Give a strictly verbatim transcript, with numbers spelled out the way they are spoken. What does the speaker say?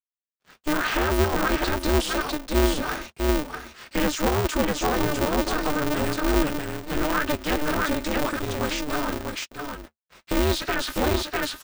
You have no right to do so. To do so. It is wrong to destroy the world of other men in order to get them to do what you wish done. Wish done. It is as false as